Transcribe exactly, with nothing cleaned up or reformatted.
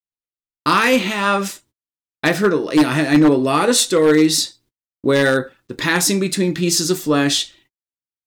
I have, I've heard, a, you know, I know a lot of stories where the passing between pieces of flesh